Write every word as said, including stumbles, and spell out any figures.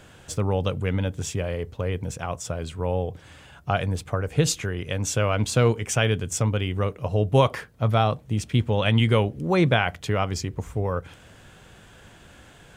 It's the role that women at the C I A played in this outsized role uh, in this part of history. And so I'm so excited that somebody wrote a whole book about these people. And you go way back to obviously before